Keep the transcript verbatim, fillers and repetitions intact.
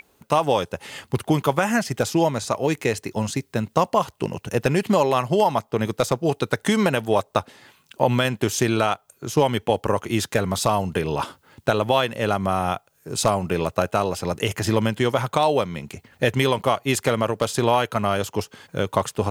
tavoite, mutta kuinka vähän sitä Suomessa oikeasti on sitten tapahtunut. Että nyt me ollaan huomattu, niin kuin tässä on puhuttu, että kymmenen vuotta on menty sillä Suomi Pop Rock -iskelmä soundilla, tällä Vain elämää soundilla tai tällaisella, että ehkä silloin menty jo vähän kauemminkin. Että milloinka iskelmä rupesi silloin aikanaan joskus